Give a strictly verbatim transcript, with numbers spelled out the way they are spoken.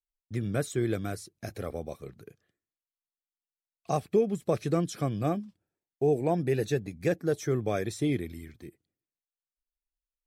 dinməz söyləməz ətrafa baxırdı. Avtobus Bakıdan çıxandan oğlan beləcə diqqətlə çöl bayırı seyr eləyirdi.